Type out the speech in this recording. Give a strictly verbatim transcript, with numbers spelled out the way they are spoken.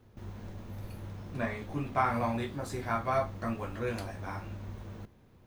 ไหนคุณปางลองลิสต์มาสิครับว่ากังวลเรื่องอะไรบ้าง